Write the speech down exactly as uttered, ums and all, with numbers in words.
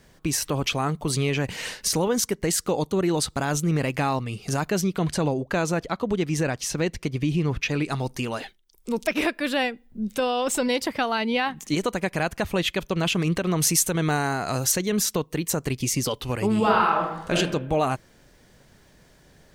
Z toho článku znie, že slovenské Tesco otvorilo s prázdnymi regálmi. Zákazníkom chcelo ukázať, ako bude vyzerať svet, keď vyhynú včely a motýle. No tak akože to som nečakala ani ja. Je to taká krátka flečka, v tom našom internom systéme má sedemstotridsaťtri tisíc otvorení. Wow. Takže to bola